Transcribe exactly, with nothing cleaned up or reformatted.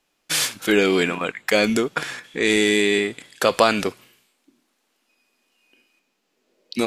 Pero bueno, marcando. Eh, capando. No,